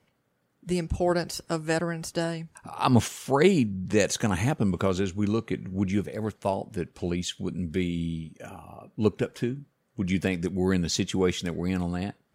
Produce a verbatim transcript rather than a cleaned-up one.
the importance of Veterans Day? I'm afraid that's going to happen because as we look at, would you have ever thought that police wouldn't be uh, looked up to? Would you think that we're in the situation that we're in on that?